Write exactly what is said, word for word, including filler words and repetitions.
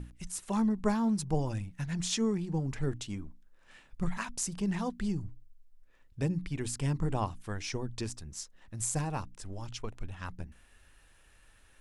It's Farmer Brown's boy, and I'm sure he won't hurt you. Perhaps he can help you." Then Peter scampered off for a short distance and sat up to watch what would happen.